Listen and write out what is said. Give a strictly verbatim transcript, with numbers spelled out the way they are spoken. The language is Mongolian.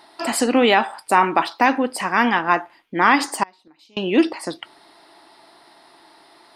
тасаг руу явах зам бартаагүй цагаан агаад нааш цааш машин юр тасардаг.